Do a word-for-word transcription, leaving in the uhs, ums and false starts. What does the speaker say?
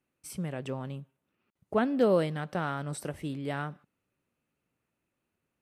ragioni. Quando è nata nostra figlia,